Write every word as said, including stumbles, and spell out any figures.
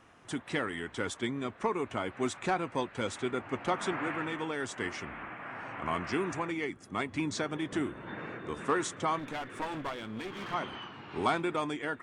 To carrier testing, a prototype was catapult tested at Patuxent River Naval Air Station. And on June twenty-eighth, nineteen seventy-two, the first Tomcat flown by a Navy pilot landed on the aircraft.